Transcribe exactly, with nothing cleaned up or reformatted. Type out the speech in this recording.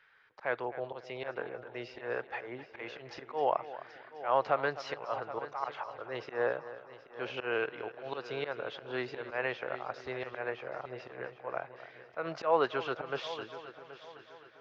太多工作经验的人的那些培培训机构啊，然后他们请了很多大厂的那些就是有工作经验的，甚至一些 manager 啊 senior manager 啊那些人过来，他们教的就是他们实际